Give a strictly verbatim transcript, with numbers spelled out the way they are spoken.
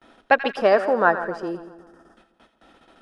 But be careful, my pretty.